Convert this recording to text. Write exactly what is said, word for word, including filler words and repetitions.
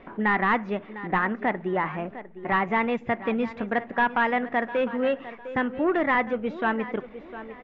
अपना राज्य दान कर दिया है। राजा ने सत्यनिष्ठ व्रत का पालन करते हुए संपूर्ण राज्य विश्वामित्र